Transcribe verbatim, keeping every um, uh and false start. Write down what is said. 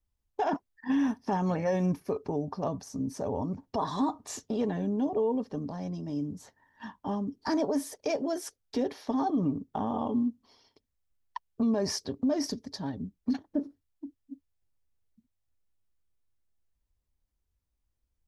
family-owned football clubs and so on. But, you know, not all of them by any means. Um, and it was it was good fun um, most most of the time.